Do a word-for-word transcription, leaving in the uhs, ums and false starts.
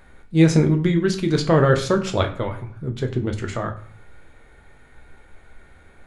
Yes, and it would be risky to start our searchlight going, objected Mister Sharp.